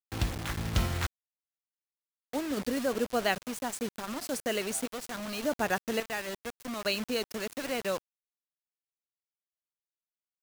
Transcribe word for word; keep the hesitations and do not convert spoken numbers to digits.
Un nutrido grupo de artistas y famosos televisivos se han unido para celebrar el próximo veintiocho de febrero